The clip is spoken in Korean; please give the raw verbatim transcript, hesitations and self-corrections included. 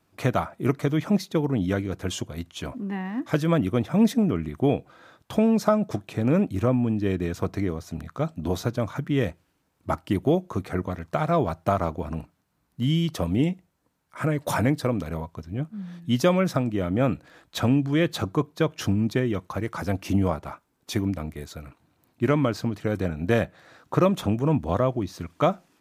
개다 이렇게도 형식적으로는 이야기가 될 수가 있죠. 네. 하지만 이건 형식 논리고 통상 국회는 이런 문제에 대해서 어떻게 해왔습니까? 노사정 합의에 맡기고 그 결과를 따라왔다라고 하는 이 점이 하나의 관행처럼 내려왔거든요. 음. 이 점을 상기하면 정부의 적극적 중재 역할이 가장 기묘하다. 지금 단계에서는. 이런 말씀을 드려야 되는데 그럼 정부는 뭘 하고 있을까?